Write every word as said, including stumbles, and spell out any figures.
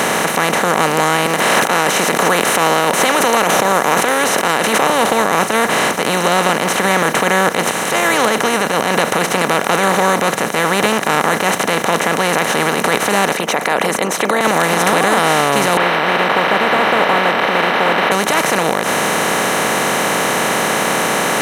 find her online. Uh, she's a great follow. Same with a lot of horror authors. Uh, if you follow a horror author that you love on Instagram or Twitter, it's very likely that they'll end up posting about other horror books that they're reading. Uh, our guest today, Paul Tremblay, is actually really great for that. If you check out his Instagram or his Twitter, oh. he's always reading cool stuff. He's also on the committee for the Shirley Jackson Awards.